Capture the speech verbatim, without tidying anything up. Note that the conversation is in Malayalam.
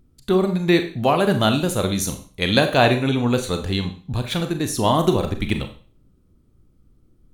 റെസ്റ്റോറന്റിന്റെ വളരെ നല്ല സർവീസും എല്ലാ കാര്യങ്ങളിലുമുള്ള ശ്രദ്ധയും ഭക്ഷണത്തിന്റെ സ്വാദ് വർദ്ധിപ്പിക്കുന്നു.